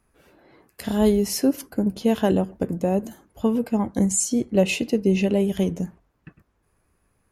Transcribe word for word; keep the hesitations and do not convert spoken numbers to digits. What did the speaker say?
Kara Youssouf conquiert alors Bagdad, provoquant ainsi la chute des Jalayirides.